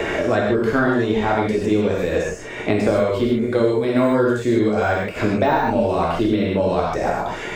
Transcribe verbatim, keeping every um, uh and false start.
like we're currently having to deal with this. And so he go in order to uh, combat Moloch, he made Moloch Dow.